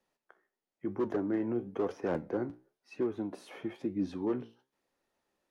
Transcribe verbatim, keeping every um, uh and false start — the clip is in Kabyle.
Yewwi-d amaynut ddurt iɛeddan s yiwet n tesfift i yezwel